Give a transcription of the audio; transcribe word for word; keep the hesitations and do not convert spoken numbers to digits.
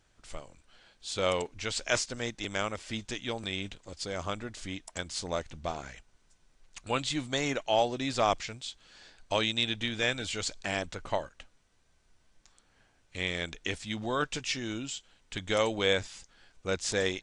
phone. So just estimate the amount of feet that you'll need, let's say one hundred feet, and select buy. Once you've made all of these options, all you need to do then is just add to cart. And if you were to choose to go with, let's say,